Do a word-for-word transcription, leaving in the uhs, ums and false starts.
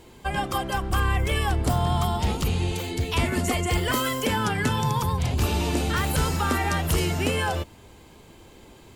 Ọ̀rọ̀gọ́dọ̀ parí oko, ẹ̀rù jẹ̀jẹ̀ ló ń di ọ̀run, àtúbàrà tì bí òkú.